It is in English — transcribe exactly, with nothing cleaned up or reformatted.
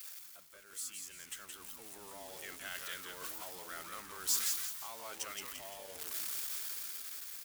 a better season in terms of overall impact and or all-around numbers, a la Johnny Paul.